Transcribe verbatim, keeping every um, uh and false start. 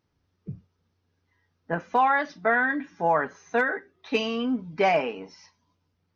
The forest burned for thirteen days.